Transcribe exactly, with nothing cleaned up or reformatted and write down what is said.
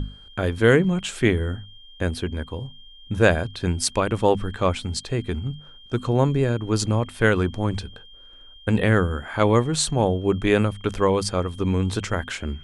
"I very much fear," answered Nicholl, "that, in spite of all precautions taken, the Columbiad was not fairly pointed. An error, however small, would be enough to throw us out of the moon's attraction."